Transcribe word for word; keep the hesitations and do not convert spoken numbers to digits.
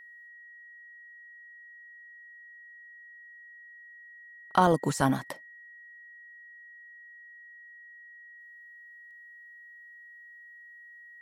Alkusanat.